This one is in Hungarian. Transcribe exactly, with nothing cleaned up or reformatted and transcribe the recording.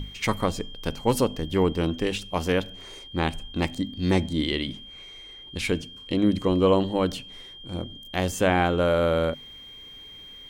Csak azért, tehát hozott egy jó döntést azért, mert neki megéri. És hogy én úgy gondolom, hogy ezzel